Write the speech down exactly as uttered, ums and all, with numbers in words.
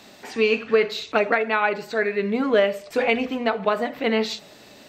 This week, which like right now I just started a new list. So anything that wasn't finished